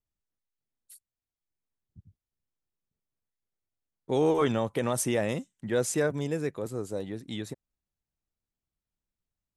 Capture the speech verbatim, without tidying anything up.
Uy, no, que no hacía, ¿eh? Yo hacía miles de cosas, o sea, yo, y yo